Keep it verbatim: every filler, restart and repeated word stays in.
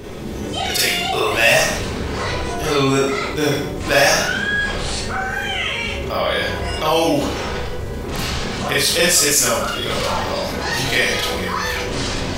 Ừ bé. Ừ bé. Oh yeah. Oh. It's it's it's no. You know, you can't hit twenty.